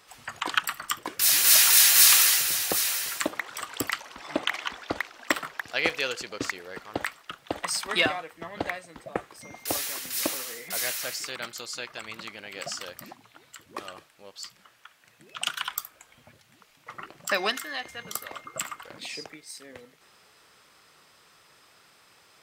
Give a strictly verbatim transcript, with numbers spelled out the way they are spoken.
I gave the other two books to you, right, Connor? I swear yeah. to God, if no one dies in top, it's like four guns for I got texted, I'm so sick, that means you're gonna get sick. Oh, whoops. Hey, when's the next episode? It should be soon.